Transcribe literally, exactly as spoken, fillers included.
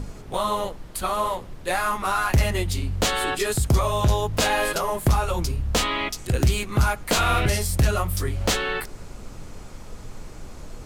Won't tone down my energy, so just scroll past, don't follow me. Delete my comments, still I'm free.